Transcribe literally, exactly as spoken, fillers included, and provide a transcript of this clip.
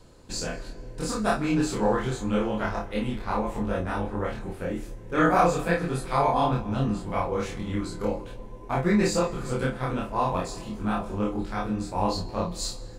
Sect. Doesn't that mean the sororitas will no longer have any power from their now heretical faith? They're about as effective as power-armored nuns without worshipping you as a god. I bring this up because I don't have enough Arbites to keep them out of the local taverns, bars, and pubs.